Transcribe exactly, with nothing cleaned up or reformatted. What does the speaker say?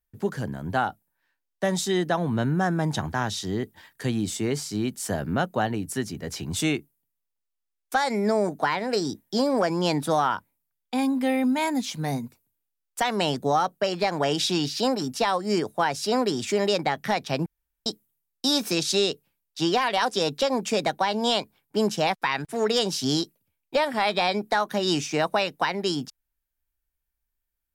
不可能的。但是当我们慢慢长大时，可以学习怎么管理自己的情绪。愤怒管理，英文念作 Anger Management。在美国被认为是心理教育或心理训练的课程，意思是只要了解正确的观念，并且反复练习，任何人都可以学会管理